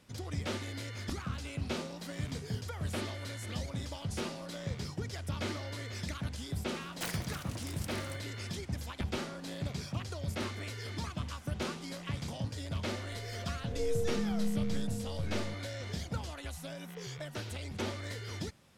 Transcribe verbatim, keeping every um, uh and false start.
To the enemy, crawling, moving, very slowly, slowly but surely. We get our glory, gotta keep strong, gotta keep sturdy, keep the fire burning, and don't stop it. Mama Africa, here I come in a hurry. All these years have been so lonely. Know yourself, everything hurry.